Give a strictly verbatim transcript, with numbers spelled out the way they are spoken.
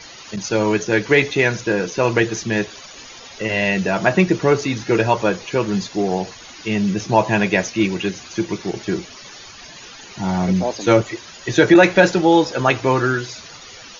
And so it's a great chance to celebrate the Smith. And um, I think the proceeds go to help a children's school in the small town of Gasquet, which is super cool too. Um, That's awesome. So if, you, so if you like festivals and like boaters,